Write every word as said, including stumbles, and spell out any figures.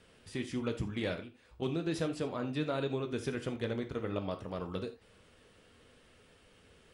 ശേഷിയുള്ള ചുള്ളിയാറിൽ ഒന്ന് ദശാംശം അഞ്ച് നാല് മൂന്ന് ദശലക്ഷം ഘനമീറ്റർ വെള്ളം മാത്രമാണുള്ളത്.